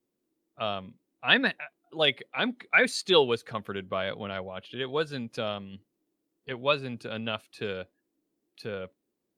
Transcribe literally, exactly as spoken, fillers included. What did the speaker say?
Um, I'm like, I'm, I still was comforted by it when I watched it. It wasn't, um, it wasn't enough to, to